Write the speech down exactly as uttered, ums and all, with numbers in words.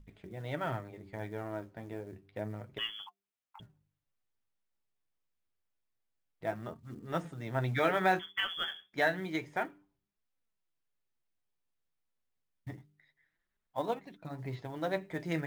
gerekiyor. Yani yememem gerekiyor. Her görmemezlikten gel gelmem. Gel yani na- nasıl diyeyim? Hani görmemez gelmeyeceksem olabilir kanka işte. Bunlar hep kötü yemek.